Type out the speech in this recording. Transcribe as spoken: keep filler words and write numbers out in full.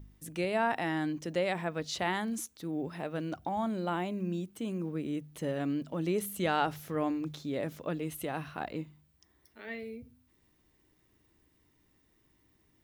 It's Gea, and today I have a chance to have an online meeting with um, Olesya from Kiev. Olesya, hi. Hi.